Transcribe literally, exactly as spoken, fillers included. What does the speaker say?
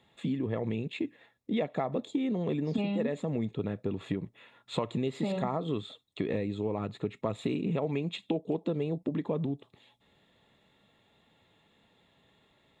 filho realmente, e acaba que não, ele não Sim. se interessa muito, né, pelo filme. Só que nesses Sim. casos que, é, isolados que eu te passei, realmente tocou também o público adulto.